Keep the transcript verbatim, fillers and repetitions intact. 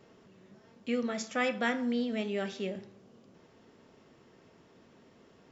you must try Banh Mi when you are here